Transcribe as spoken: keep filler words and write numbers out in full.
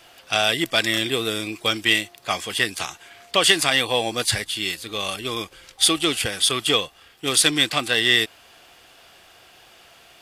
呃，一百零六人官兵赶赴现场。到现场以后，我们采取这个用搜救犬搜救，用生命烫载液。